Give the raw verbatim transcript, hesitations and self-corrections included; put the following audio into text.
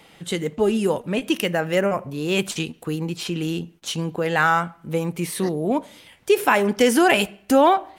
Succede, poi io, metti che davvero dieci, quindici lì, cinque là, venti su, ti fai un tesoretto